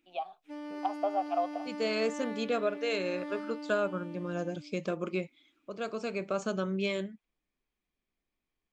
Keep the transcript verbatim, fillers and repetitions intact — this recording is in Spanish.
y ya, hasta sacar otra. Y te debes sentir aparte re frustrada con el tema de la tarjeta, porque otra cosa que pasa también